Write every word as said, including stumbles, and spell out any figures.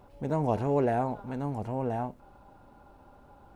ไม่ต้องขอโทษแล้วไม่ต้องขอโทษแล้ว